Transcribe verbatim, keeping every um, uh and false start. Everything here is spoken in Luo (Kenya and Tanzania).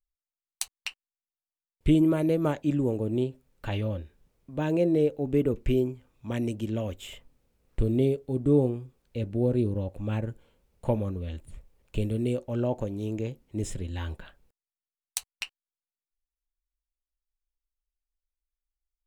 piny mane ma iluongo ni Kayon. Bang'e ne obedo piny manigi loch, to ne odong' e bwo riwruok mar Commonwealth, kendo ne oloko nyinge ni Sri Lanka.